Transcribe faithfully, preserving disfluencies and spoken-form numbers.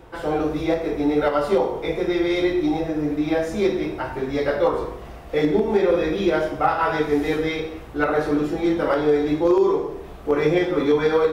Son los días que tiene grabación. Este D V R tiene desde el día siete hasta el día catorce. El número de días va a depender de la resolución y el tamaño del disco duro. Por ejemplo, yo veo el